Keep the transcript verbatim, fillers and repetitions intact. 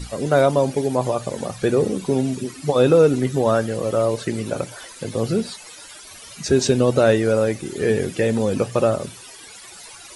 una gama un poco más baja nomás, pero con un modelo del mismo año, ¿verdad? O similar. Entonces, se, se nota ahí, ¿verdad? Que, eh, que hay modelos para,